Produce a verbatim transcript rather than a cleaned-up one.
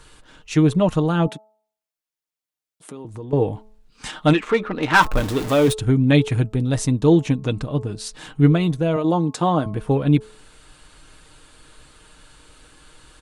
She was not allowed to fulfill the law, and it frequently happened that those to whom nature had been less indulgent than to others remained there a long time before any